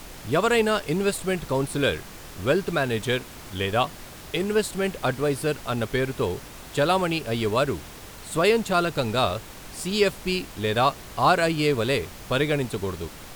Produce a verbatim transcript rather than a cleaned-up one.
ఎవరైనా investment councillor, wealth manager లేదా investment advisor అన్న పేరుతో చలామణి అయ్యేవారు స్వయంచాలకంగా సిఎఫ్పి లేదా ఆర్ఐఏ వలె పరిగణించకూడదు.